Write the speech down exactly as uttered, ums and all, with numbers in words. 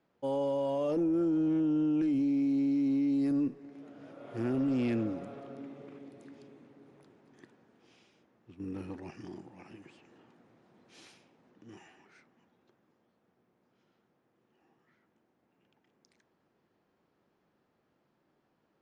الضالين آمين. بسم الله الرحمن الرحيم.